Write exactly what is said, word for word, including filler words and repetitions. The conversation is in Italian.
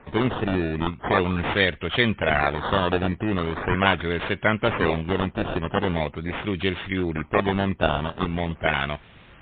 In Friuli c'è un inferto centrale, sono le ventuno del sei maggio del settantasei, un violentissimo terremoto distrugge il Friuli, Pedemontano e Montano.